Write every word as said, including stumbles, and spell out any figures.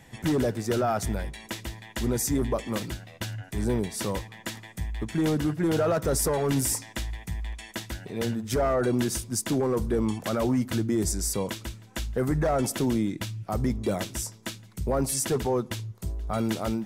Play like it's your last night. We don't save back none. You see me? So we play with we play with a lot of sounds. You know, the jar them, this this two one of them on a weekly basis. So every dance to we a big dance. Once you step out and and